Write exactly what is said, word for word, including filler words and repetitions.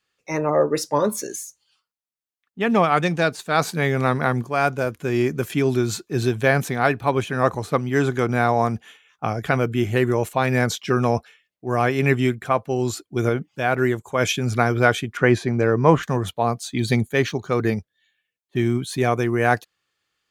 and our responses. Yeah, no, I think that's fascinating, and I'm I'm glad that the the field is is advancing. I published an article some years ago now on uh, kind of a behavioral finance journal where I interviewed couples with a battery of questions, and I was actually tracing their emotional response using facial coding to see how they react.